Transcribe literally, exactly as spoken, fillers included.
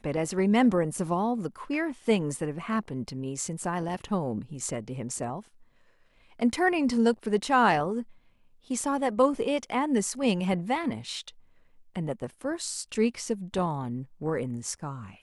but as a remembrance of all the queer things that have happened to me since I left home," he said to himself. And turning to look for the child, he saw that both it and the swing had vanished, and that the first streaks of dawn were in the sky.